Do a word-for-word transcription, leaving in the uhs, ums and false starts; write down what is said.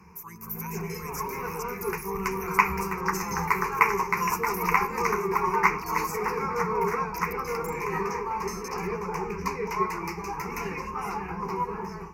Free professional